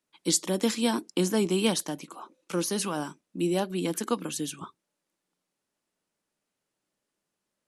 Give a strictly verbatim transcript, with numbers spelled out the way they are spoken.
Estrategia ez da ideia estatikoa, prozesua da, bideak bilatzeko prozesua.